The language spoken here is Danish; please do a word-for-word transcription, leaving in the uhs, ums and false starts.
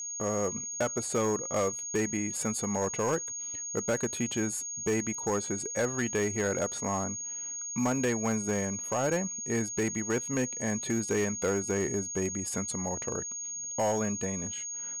um, episode of Baby Sensomotoric. Rebecca teaches baby courses every day here at Epsilon. Monday, Wednesday, and Friday is Baby Rhythmic, and Tuesday and Thursday is Baby Sensomotoric, all in Danish.